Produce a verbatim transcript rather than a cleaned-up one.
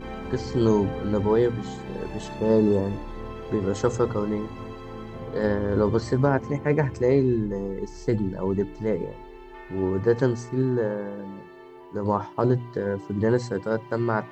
قصة إنه النبوية مش مش خيال يعني، بيبقى شفرة كونية. آه لو بصيت بقى هتلاقي حاجة، هتلاقي ال- السجن أو الابتلاء يعني. وده تمثيل آه لمرحلة آه فقدان السيطرة التامة على